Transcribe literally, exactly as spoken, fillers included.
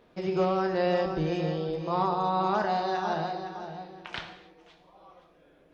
گل بیمار